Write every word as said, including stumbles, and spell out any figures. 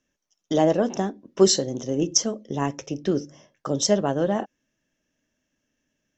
La derrota puso en entredicho la actitud conservadora